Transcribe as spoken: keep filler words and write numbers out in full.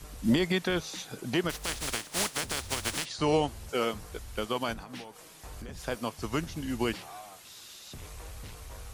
Mir geht es dementsprechend recht gut. Wetter ist heute nicht so. Äh, der Sommer in Hamburg lässt halt noch zu wünschen übrig.